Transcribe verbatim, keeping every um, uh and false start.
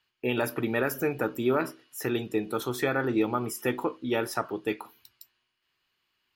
En las primeras tentativas se le intentó asociar al idioma mixteco y al zapoteco.